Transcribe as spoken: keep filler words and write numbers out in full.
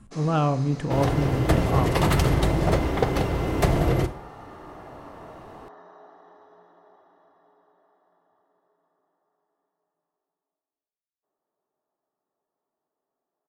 Allow me to offer you the offer.